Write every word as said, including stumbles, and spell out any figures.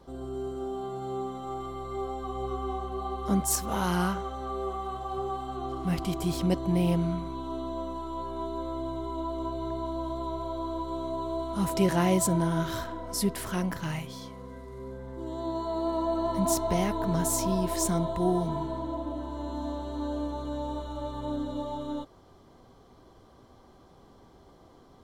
Und zwar möchte ich dich mitnehmen auf die Reise nach Südfrankreich, ins Bergmassiv Saint-Baume.